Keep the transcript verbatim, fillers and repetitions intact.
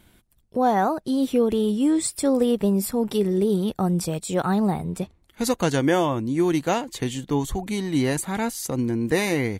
Well, 이효리 used to live in 소길리 on Jeju Island. 해석하자면 이효리가 제주도 소길리에 살았었는데